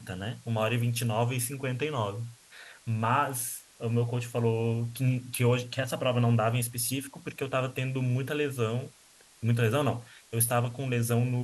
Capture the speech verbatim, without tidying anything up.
né? Uma hora e vinte e nove e cinquenta e nove. Mas o meu coach falou que, que hoje que essa prova não dava em específico porque eu estava tendo muita lesão. Muita lesão, não. Eu estava com lesão no